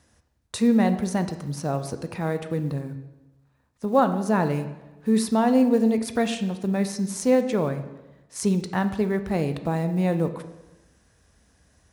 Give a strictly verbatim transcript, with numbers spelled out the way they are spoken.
Two men presented themselves at the carriage window. The one was Ali, who, smiling with an expression of the most sincere joy, seemed amply repaid by a mere look